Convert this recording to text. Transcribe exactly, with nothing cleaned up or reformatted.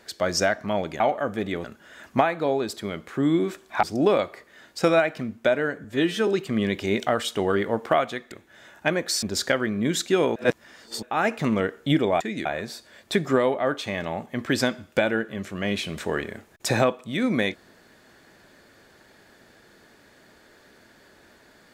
by Zach Mulligan. How our video. My goal is to improve how it looks so that I can better visually communicate our story or project. I'm excited discovering new skills that I can learn, utilize to you guys to grow our channel and present better information for you to help you make